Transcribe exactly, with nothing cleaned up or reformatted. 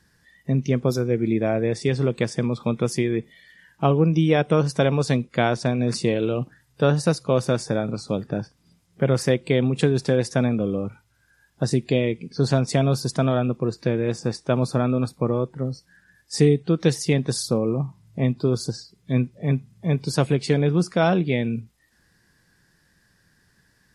en tiempos de debilidades, y eso es lo que hacemos juntos. Y de, algún día todos estaremos en casa, en el cielo, todas estas cosas serán resueltas. Pero sé que muchos de ustedes están en dolor. Así que sus ancianos están orando por ustedes, estamos orando unos por otros. Si tú te sientes solo en tus, en, en, en tus aflicciones, busca a alguien.